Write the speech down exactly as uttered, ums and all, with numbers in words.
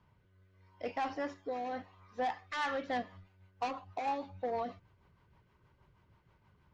The capacity score is the average of all four.